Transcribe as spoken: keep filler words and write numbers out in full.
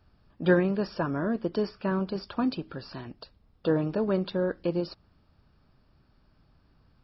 During the summer, the discount is twenty percent. During the winter, it is